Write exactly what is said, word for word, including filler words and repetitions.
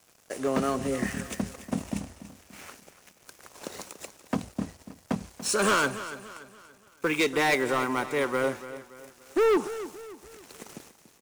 What's going on here? Son, pretty good daggers on him right there, brother. Woo!